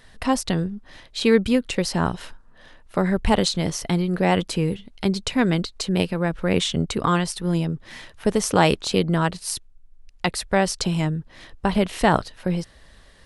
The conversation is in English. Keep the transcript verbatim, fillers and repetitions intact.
custom, she rebuked herself for her pettishness and ingratitude, and determined to make a reparation to honest William for the slight she had not expressed to him, but had felt for his